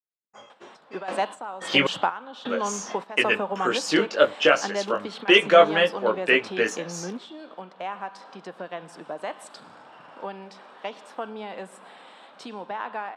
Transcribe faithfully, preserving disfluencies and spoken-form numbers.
Übersetzer aus dem Spanischen und Professor für Romanistik an der Ludwig-Maximilians-Universität in München. Und er hat die Differenz übersetzt. Und rechts von mir ist Timo Berger.